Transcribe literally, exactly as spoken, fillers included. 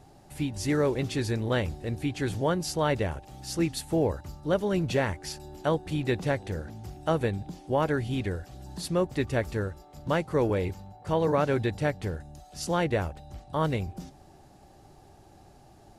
feet zero inches in length and features one slide-out, sleeps four, leveling jacks, L P detector, oven, water heater, smoke detector, microwave, Colorado detector, slide-out, awning.